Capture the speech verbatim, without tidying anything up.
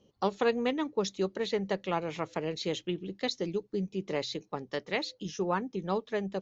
El fragment en qüestió presenta clares referències bíbliques de Lluc vint-i-tres cinquanta-tres i Joan dinou trenta-quatre.